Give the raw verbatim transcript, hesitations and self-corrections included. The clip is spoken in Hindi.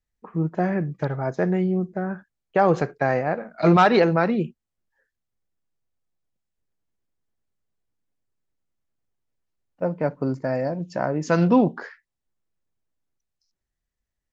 खुलता है दरवाजा नहीं होता। क्या हो सकता है यार? अलमारी, अलमारी। तब क्या खुलता है यार? चाबी, संदूक।